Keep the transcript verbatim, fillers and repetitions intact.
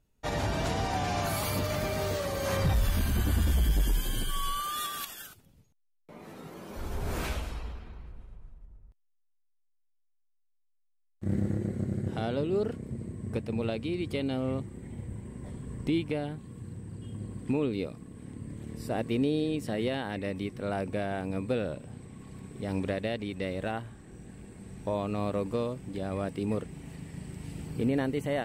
Halo lur, ketemu lagi di channel Tiga Mulyo. Saat ini saya ada di Telaga Ngebel yang berada di daerah Ponorogo, Jawa Timur. Ini nanti saya